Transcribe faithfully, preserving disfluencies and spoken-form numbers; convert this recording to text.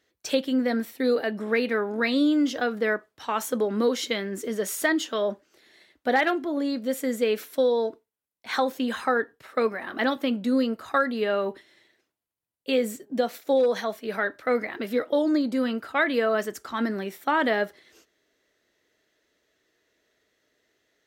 taking them through a greater range of their possible motions is essential, but I don't believe this is a full healthy heart program. I don't think doing cardio is the full healthy heart program. If you're only doing cardio as it's commonly thought of,